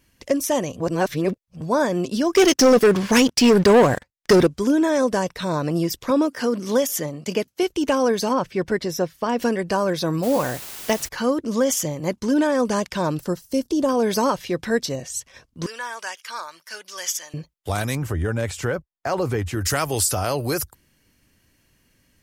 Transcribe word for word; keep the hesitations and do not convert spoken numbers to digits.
And Sunny, one love, you know, one, you'll get it delivered right to your door. Go to Blue Nile dot com and use promo code LISTEN to get fifty dollars off your purchase of five hundred dollars or more. That's code LISTEN at Blue Nile dot com for fifty dollars off your purchase. Blue Nile dot com, code LISTEN. Planning for your next trip? Elevate your travel style with